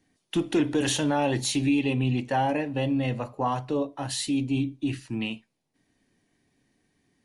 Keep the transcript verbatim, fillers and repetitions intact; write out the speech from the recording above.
Tutto il personale civile e militare venne evacuato a Sidi Ifni.